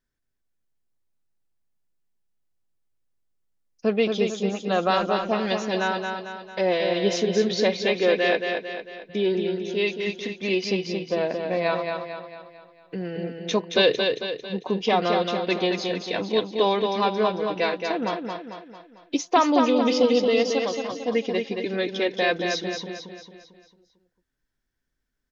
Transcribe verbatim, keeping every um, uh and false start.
Tabii kesinlikle. Ben zaten mesela e, yaşadığım şehre göre diyelim ki küçük bir şehirde veya ım, çok da hukuki anlamda çok da gelişmiş. Yani bu doğru tabir olmadı gerçi ama İstanbul gibi bir şehirde yaşamasam tabii ki de fikri mülkiyet veya bilişim